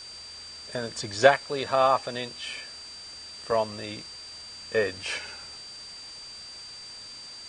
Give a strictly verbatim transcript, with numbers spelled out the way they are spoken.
and it's exactly half an inch from the edge.